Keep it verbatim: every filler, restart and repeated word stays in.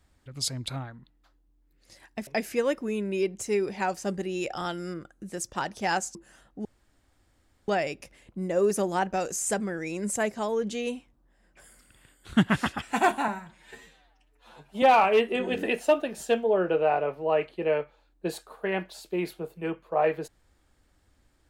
at the same time. I, I feel like we need to have somebody on this podcast like knows a lot about submarine psychology. Yeah, it, it, it, it's something similar to that of like, you know, this cramped space with no privacy.